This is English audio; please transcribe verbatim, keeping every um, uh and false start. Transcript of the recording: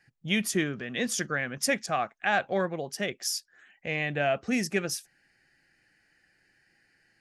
YouTube and Instagram and TikTok at Orbital Takes. And uh, please give us